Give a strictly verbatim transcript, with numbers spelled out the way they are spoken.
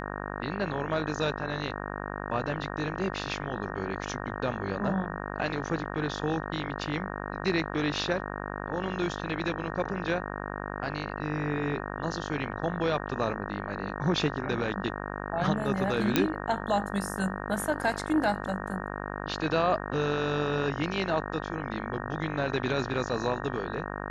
Benim de normalde zaten hani bademciklerimde hep şişme olur böyle küçüklükten bu yana. Hı. Hani ufacık böyle soğuk yiyeyim içeyim direkt böyle şişer. Onun da üstüne bir de bunu kapınca hani eee, nasıl söyleyeyim combo yaptılar mı diyeyim hani o şekilde belki Aynen ya, anlatılabilir. iyi atlatmışsın. Nasıl, kaç günde atlattın? İşte daha eee, yeni yeni atlatıyorum diyeyim. Bu- Bugünlerde biraz biraz azaldı böyle.